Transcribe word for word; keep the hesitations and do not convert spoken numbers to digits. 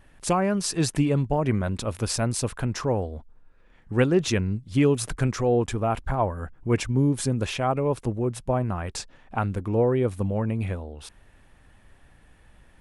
Science is the embodiment of the sense of control. Religion yields the control to that power which moves in the shadow of the woods by night and the glory of the morning hills.